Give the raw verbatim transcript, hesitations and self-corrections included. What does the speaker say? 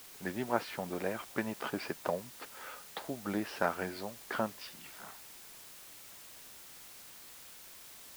Les vibrations de l'air pénétraient ses tempes, troublaient sa raison craintive.